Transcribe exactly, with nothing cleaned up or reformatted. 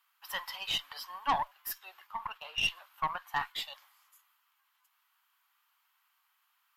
Representation does not exclude the congregation from its action.